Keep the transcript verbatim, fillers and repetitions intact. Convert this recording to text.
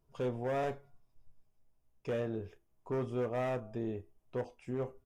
prévoit qu'elle causera des tortures